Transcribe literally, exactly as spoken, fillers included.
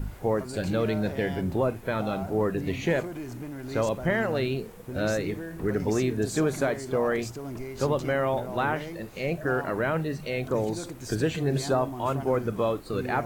reports uh, noting that there had been blood found on board the ship. So apparently, uh, if we're to believe the suicide story, Philip Merrill lashed an anchor around his ankles, positioned himself on board the boat so that after